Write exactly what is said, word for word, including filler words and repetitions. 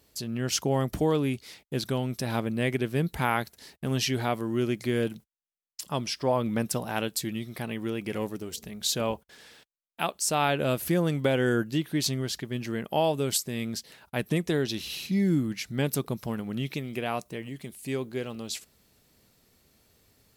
and you're scoring poorly is going to have a negative impact unless you have a really good, um, strong mental attitude, and you can kind of really get over those things. So outside of feeling better, decreasing risk of injury, and all of those things, I think there's a huge mental component. When you can get out there, you can feel good on those